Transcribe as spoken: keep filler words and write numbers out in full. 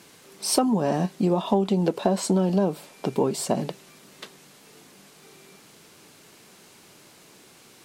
"Somewhere you are holding the person I love," the boy said.